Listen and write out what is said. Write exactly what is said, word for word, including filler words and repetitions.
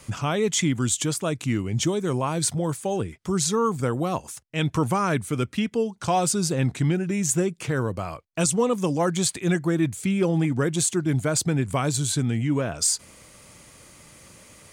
High achievers just like you enjoy their lives more fully, preserve their wealth, and provide for the people, causes, and communities they care about. As one of the largest integrated fee-only registered investment advisors in the U S,